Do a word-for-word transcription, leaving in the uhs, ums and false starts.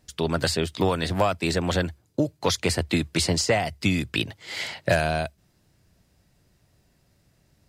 mä tässä just luon, niin se vaatii semmoisen ukkoskesätyyppisen säätyypin. Öö,